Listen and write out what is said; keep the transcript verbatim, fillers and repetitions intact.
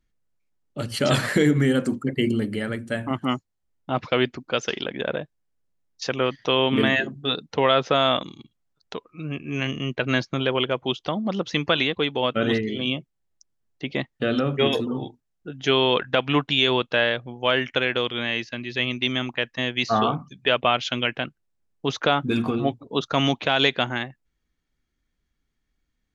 अच्छा। चलो। मेरा तुक्का ठीक लग गया लगता है। हाँ हाँ, आपका भी तुक्का सही लग जा रहा है। चलो तो मैं बिल्कुल। अब थोड़ा सा तो इंटरनेशनल लेवल का पूछता हूँ, मतलब सिंपल ही है, कोई बहुत अरे मुश्किल नहीं है। ठीक है। चलो पूछ लो। जो जो डब्ल्यू टी ए होता है, वर्ल्ड ट्रेड ऑर्गेनाइजेशन, जिसे हिंदी में हम कहते हैं विश्व हाँ व्यापार संगठन, उसका बिल्कुल। मुख, उसका मुख्यालय कहाँ है?